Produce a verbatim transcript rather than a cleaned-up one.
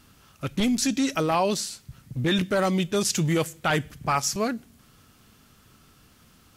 A TeamCity allows build parameters to be of type password.